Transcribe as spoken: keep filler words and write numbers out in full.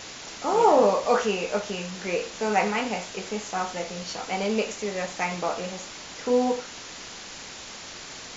Oh, okay, okay, great. So like mine has, it says Sal's betting shop, and then next to the signboard it has two